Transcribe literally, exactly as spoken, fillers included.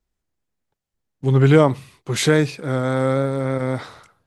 Bunu biliyorum. Bu şey eee,